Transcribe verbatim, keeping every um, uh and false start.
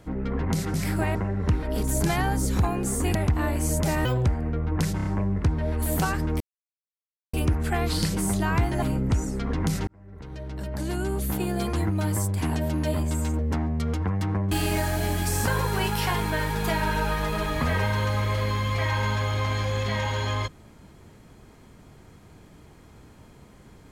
It smells homesick, I stand. Fucking precious lilacs, a glue feeling you must have missed. Here, so we can melt down.